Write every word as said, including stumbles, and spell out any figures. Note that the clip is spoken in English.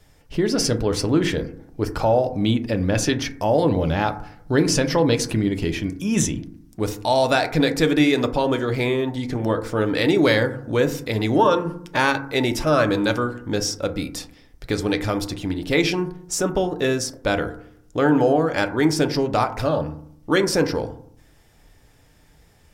Here's a simpler solution. With Call, Meet, and Message all in one app, RingCentral makes communication easy. With all that connectivity in the palm of your hand, you can work from anywhere, with anyone, at any time, and never miss a beat. Because when it comes to communication, simple is better. Learn more at ring central dot com. RingCentral.